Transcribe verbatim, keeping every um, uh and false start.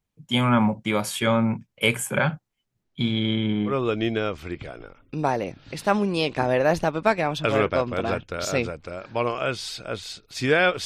tiene una motivación extra Una y blanina africana. Vale, esta muñeca, ¿verdad? Esta pepa que vamos a És poder una pepa, comprar. exacte, Sí. exacte. Bueno, es, es, si, de,